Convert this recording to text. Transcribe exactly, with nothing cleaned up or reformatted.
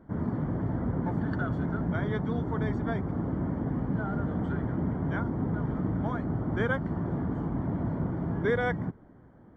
Op vliegtuig zitten. Ben je doel voor deze week? Ja, dat ook zeker. Ja? Ja, mooi. Dirk? Dirk?